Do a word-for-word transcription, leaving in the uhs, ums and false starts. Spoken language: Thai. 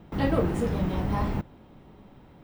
แล้วหนูรู้สึกยังไงคะ